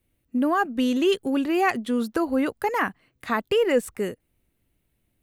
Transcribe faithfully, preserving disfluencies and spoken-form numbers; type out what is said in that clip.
ᱱᱚᱶᱟ ᱵᱤᱞᱤ ᱩᱞ ᱨᱮᱭᱟᱜ ᱡᱩᱥ ᱫᱚ ᱦᱩᱭᱩᱜ ᱠᱟᱱᱟ ᱠᱷᱟᱹᱴᱤ ᱨᱟᱹᱥᱠᱟᱹ ᱾